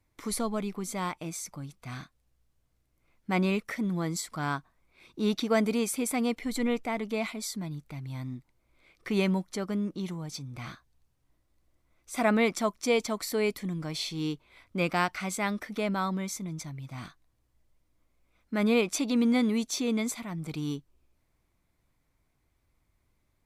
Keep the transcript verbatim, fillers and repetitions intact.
부숴버리고자 애쓰고 있다. 만일 큰 원수가 이 기관들이 세상의 표준을 따르게 할 수만 있다면 그의 목적은 이루어진다. 사람을 적재적소에 두는 것이 내가 가장 크게 마음을 쓰는 점이다. 만일 책임 있는 위치에 있는 사람들이